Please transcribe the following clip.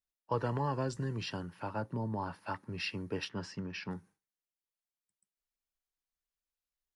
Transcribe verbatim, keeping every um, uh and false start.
آدما عوض نمیشن، فقط ما موفق میشیم بشناسیمشون.